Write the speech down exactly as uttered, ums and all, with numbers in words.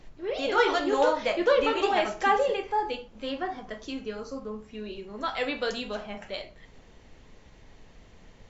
Really they don't even you know don't, that you don't even know eh sekali later they they even have the kids they also don't feel it you know not everybody will have that